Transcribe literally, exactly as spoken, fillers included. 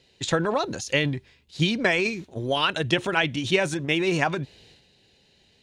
He's trying to run this, and he may want a different idea. He hasn't, maybe haven't